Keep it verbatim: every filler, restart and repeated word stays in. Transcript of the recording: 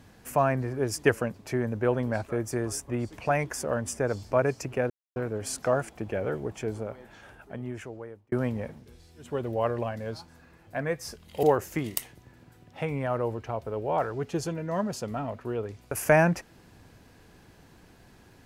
Find is different too in the building methods is the planks are, instead of butted together, they're scarfed together, which is a unusual way of doing it. Here's where the water line is, and it's four feet hanging out over top of the water, which is an enormous amount, really. The fan